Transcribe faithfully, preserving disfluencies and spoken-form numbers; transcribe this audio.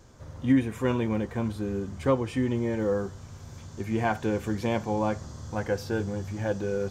user-friendly when it comes to troubleshooting it, or if you have to, for example, like like I said, when if you had to